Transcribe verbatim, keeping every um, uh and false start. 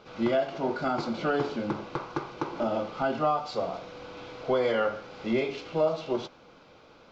the actual concentration of hydroxide, where the H plus was